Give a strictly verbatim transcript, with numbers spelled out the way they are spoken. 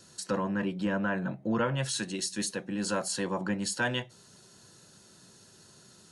сторон на региональном уровне в содействии стабилизации в Афганистане